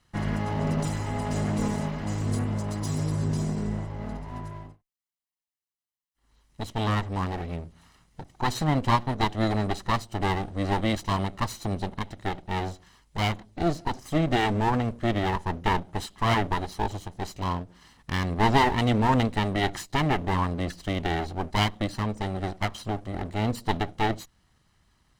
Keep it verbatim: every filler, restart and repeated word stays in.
Bismillahirrahmanirrahim. The question and topic that we are going to discuss today vis-a-vis Islamic customs and etiquette is that is a three-day mourning period of a dead prescribed by the sources of Islam, and whether any mourning can be extended beyond these three days. Would that be something which is absolutely against the dictates